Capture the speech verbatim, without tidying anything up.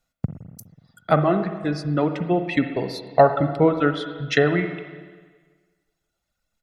Among his notable pupils are composers Jerry